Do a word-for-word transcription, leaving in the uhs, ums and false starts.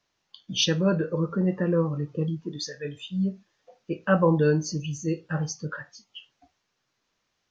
Ichabod reconnaît alors les qualités de sa belle-fille et abandonne ses visées aristocratiques.